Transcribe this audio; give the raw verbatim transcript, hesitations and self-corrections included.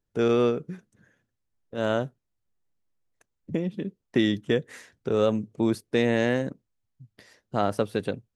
तो हाँ। ठीक है, तो हम पूछते हैं। हाँ, सबसे चल।